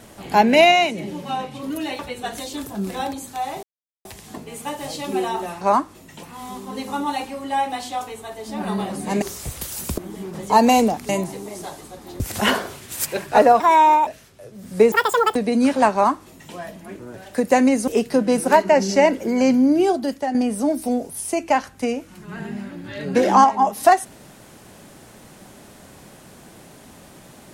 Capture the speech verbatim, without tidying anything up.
Amen. C'est pour, euh, pour nous, la Bezrat Hashem, pour l'homme Israël. Bezrat Hashem, voilà. On est vraiment la Géoula et Mashiach Bezrat Hashem. Alors voilà. Amen. Amen. Amen. C'est pour ça, Bezrat Hashem. Alors, Bezrat Hashem, on va te bénir, Lara. Que ta maison et que Bezrat Hashem, les murs de ta maison vont s'écarter en, en face.